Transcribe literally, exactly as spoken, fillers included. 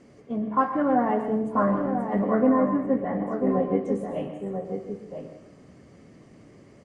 In popularizing science and organizes events related to space. Related to space.